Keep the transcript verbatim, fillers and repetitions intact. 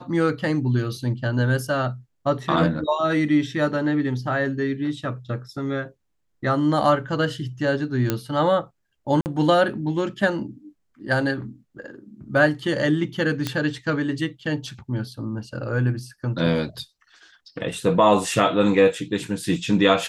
yapmıyorken buluyorsun kendine. Mesela atıyorum Aynen. doğa yürüyüşü ya da ne bileyim sahilde yürüyüş yapacaksın ve yanına arkadaş ihtiyacı duyuyorsun ama onu bular bulurken yani e, belki elli kere dışarı çıkabilecekken çıkmıyorsun mesela. Öyle bir sıkıntı var. Evet. Ya işte bazı şartların gerçekleşmesi için diğer